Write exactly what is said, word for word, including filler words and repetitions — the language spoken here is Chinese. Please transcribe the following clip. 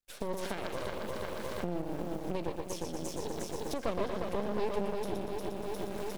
出彩的嗯那种情节，就感觉很中规中矩。